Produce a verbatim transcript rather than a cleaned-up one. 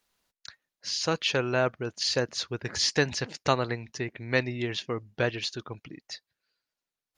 Such elaborate sets with extensive tunneling take many years for Badgers to complete.